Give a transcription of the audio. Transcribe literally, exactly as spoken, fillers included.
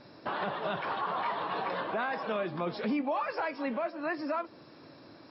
That's not his mugshot. He was actually busted. This is up.